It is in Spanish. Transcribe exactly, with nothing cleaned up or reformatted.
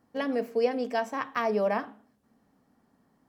me fui a mi casa a llorar